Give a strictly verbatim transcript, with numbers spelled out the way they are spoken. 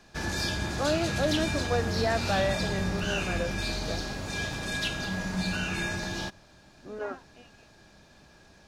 Hoy, hoy no es un buen día para en el mundo de Marochita. No.